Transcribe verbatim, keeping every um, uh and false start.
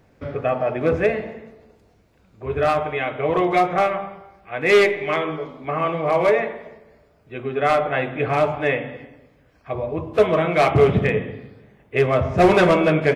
રક્તદાતા દિવસે ગુજરાતની આ ગૌરવ ગાથા અનેક મહાનુભાવોએ જે ગુજરાતના ઇતિહાસને આવા ઉત્તમ રંગ આપ્યો છે એવા સૌને વંદન કરી